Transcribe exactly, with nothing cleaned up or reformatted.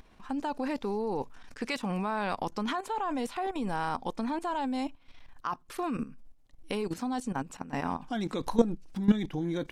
한다고 해도 그게 정말 어떤 한 사람의 삶이나 어떤 한 사람의 아픔에 우선하진 않잖아요. 아니, 그러니까 그건 분명히 동의가